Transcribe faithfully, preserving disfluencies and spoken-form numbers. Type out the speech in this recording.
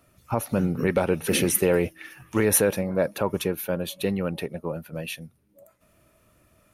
Hoffman rebutted Fisher's theory, reasserting that Tolkachev furnished genuine technical information.